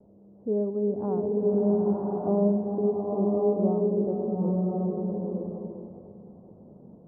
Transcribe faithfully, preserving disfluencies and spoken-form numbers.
Here we are, all sitting round the table.